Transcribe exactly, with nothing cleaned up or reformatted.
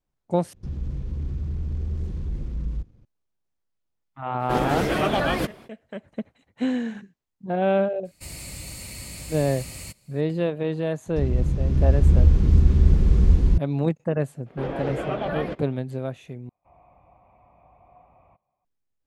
Cons- Ah, ah, é. Veja, veja essa aí, essa é interessante. É muito interessante, muito interessante. Eu, pelo menos eu achei.